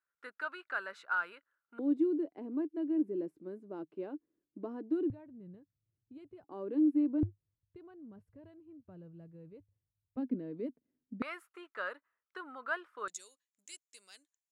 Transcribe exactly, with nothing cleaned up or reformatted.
تہٕ کوی کلش آیہِ موٗجوٗدٕ احمد نگر ضلعس منٛز واقعہ بہادُر گڑھ نِنہٕ ییٚتہِ اورنگزیبن تِمن مسخرن ہٕنٛدۍ پلو لگٲوِتھ پکنٲوِتھ بے عزتی کٔر تہٕ مُغل فوجَو دِتۍ تِمن